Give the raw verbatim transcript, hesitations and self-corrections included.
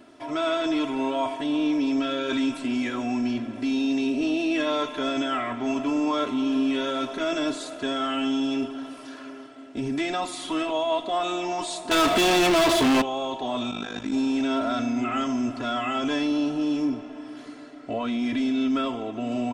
الرحمن الرحيم مالك يوم الدين إياك نعبد وإياك نستعين اهدنا الصراط المستقيم صراط الذين أنعمت عليهم غير المغضوب